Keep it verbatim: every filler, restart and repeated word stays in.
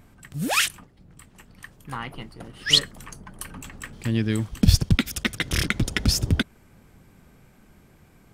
Nah, I can't do this shit. Can you do?